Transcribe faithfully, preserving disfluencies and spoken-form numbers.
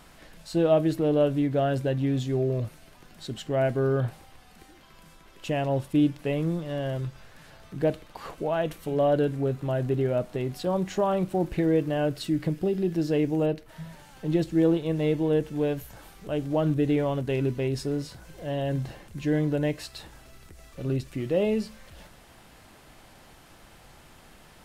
So obviously a lot of you guys that use your subscriber channel feed thing um, got quite flooded with my video updates. So I'm trying for a period now to completely disable it and just really enable it with like one video on a daily basis. And during the next at least few days,